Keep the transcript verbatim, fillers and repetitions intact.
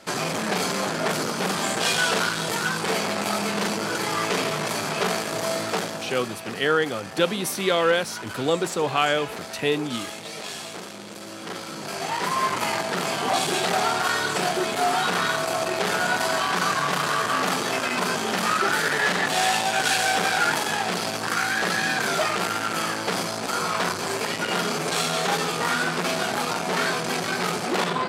A show that's been airing on W C R S in Columbus, Ohio for ten years.